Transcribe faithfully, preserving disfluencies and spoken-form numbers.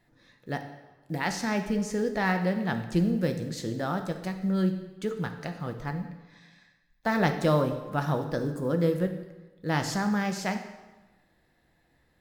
là đã sai thiên sứ ta đến làm chứng về những sự đó cho các ngươi trước mặt các hội thánh. Ta là chồi và hậu tử của David, là sao mai sáng